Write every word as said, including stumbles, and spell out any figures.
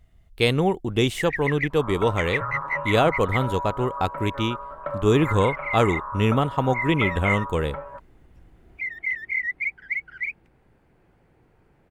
কেনুৰ উদ্দেশ্যপ্ৰণোদিত ব্যৱহাৰে ইয়াৰ প্ৰধান জঁকাটোৰ আকৃতি, দৈৰ্ঘ্য আৰু নিৰ্মাণ সামগ্ৰী নিৰ্ধাৰণ কৰে।